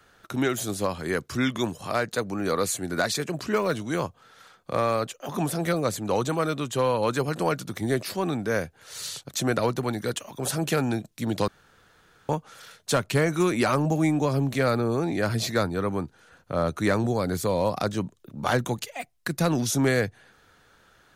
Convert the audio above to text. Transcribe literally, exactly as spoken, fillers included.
금요일 순서, 예, 불금 활짝 문을 열었습니다. 날씨가 좀 풀려가지고요. 아, 조금 상쾌한 것 같습니다. 어제만 해도 저 어제 활동할 때도 굉장히 추웠는데 아침에 나올 때 보니까 조금 상쾌한 느낌이 더. 어? 자, 개그 양봉인과 함께하는 예, 한 시간 여러분 아, 그 양봉 안에서 아주 맑고 깨끗한 웃음의